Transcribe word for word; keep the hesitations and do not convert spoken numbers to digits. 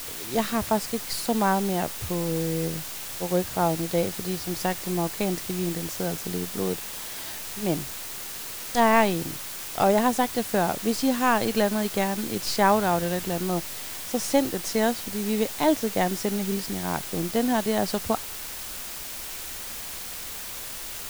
jeg har faktisk ikke så meget mere på, øh, på ryggraden i dag, fordi som sagt, den marokkanske vin, den sidder altså lidt i blodet. Men der er en. Og jeg har sagt det før, hvis I har et eller andet, I gerne, et shout-out eller et eller andet, så send det til os, fordi vi vil altid gerne sende en hilsen i radioen. Den her, det er altså på